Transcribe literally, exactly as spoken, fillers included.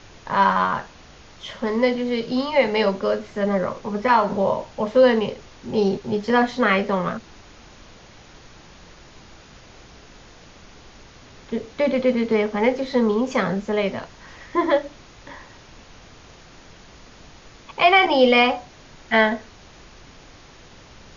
啊、呃、纯的就是音乐没有歌词的那种。我不知道我我说的你你你知道是哪一种吗？对对对对对对，反正就是冥想之类的。哎，那你嘞？嗯。